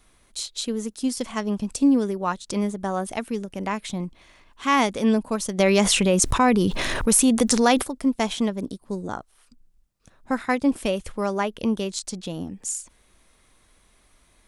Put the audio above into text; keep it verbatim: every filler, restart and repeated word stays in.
She was accused of having continually watched in Isabella's every look and action, had, in the course of their yesterday's party, received the delightful confession of an equal love. Her heart and faith were alike engaged to James.